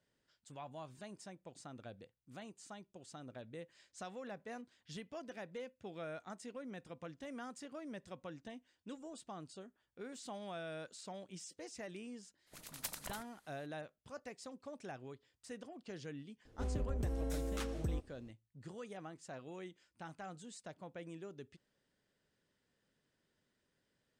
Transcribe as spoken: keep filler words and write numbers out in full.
tu vas avoir vingt-cinq pour cent de rabais. vingt-cinq pour cent de rabais. Ça vaut la peine. J'ai pas de rabais pour euh, Antirouille Métropolitain, mais Antirouille Métropolitain, nouveau sponsor, eux sont, euh, sont ils spécialisent dans euh, la protection contre la rouille. Puis c'est drôle que je le lis. Antirouille Métropolitain, on les connaît. Grouille avant que ça rouille. T'as entendu cette compagnie-là depuis